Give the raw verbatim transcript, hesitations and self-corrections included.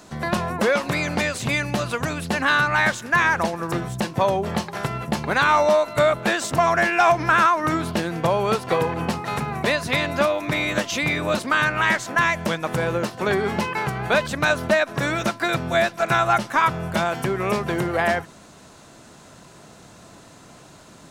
Well, me and Miss Hen was a roosting high last night on the roosting pole. When I woke up this morning, Lord, my roosting bowl was cold. Miss Hen told me that she was mine last night when the feathers flew, but she must have flew the coop with another cock-a-doodle-doo.